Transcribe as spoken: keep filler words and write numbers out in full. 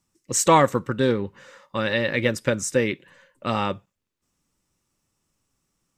a star for Purdue uh, against Penn State. Uh,